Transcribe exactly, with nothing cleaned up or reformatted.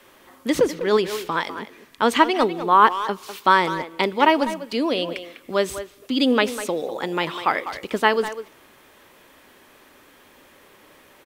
This is really fun. I was having a lot of fun, and what I was doing was feeding my soul and my heart, because I was